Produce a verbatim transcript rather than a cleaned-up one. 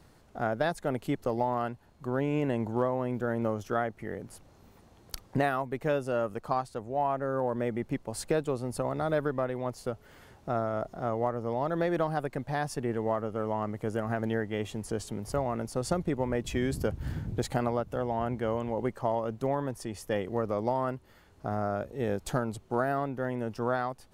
Uh, that's going to keep the lawn green and growing during those dry periods. Now, because of the cost of water or maybe people's schedules and so on, not everybody wants to uh, uh, water their lawn, or maybe don't have the capacity to water their lawn because they don't have an irrigation system and so on. And so some people may choose to just kind of let their lawn go in what we call a dormancy state, where the lawn uh, it turns brown during the drought